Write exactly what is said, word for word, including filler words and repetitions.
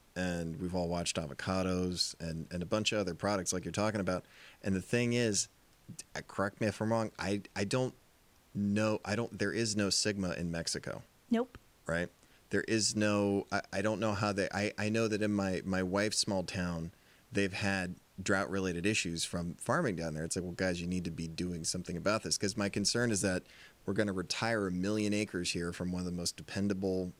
and we've all watched Avocados and, and a bunch of other products like you're talking about. And the thing is, correct me if I'm wrong, I, I don't know, I don't, there is no Sigma in Mexico. Nope. Right? There is no, I, I don't know how they, I, I know that in my, my wife's small town, they've had drought-related issues from farming down there. It's like, well, guys, you need to be doing something about this. Because my concern is that we're going to retire a million acres here from one of the most dependable